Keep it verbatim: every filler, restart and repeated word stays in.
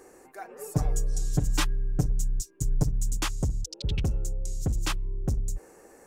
Got the sauce.